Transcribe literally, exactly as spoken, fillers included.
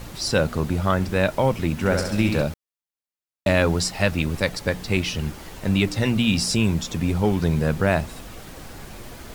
circle behind their oddly dressed leader. Air was heavy with expectation, and the attendees seemed to be holding their breath.